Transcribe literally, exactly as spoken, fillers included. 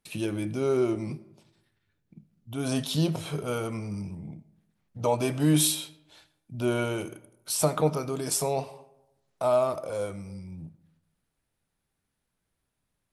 Parce qu'il y avait deux, deux équipes euh, dans des bus de cinquante adolescents à, euh,